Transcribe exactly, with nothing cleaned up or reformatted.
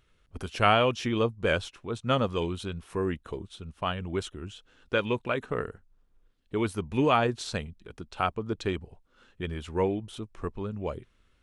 But the child she loved best was none of those in furry coats and fine whiskers that looked like her. It was the blue-eyed saint at the top of the table, in his robes of purple and white.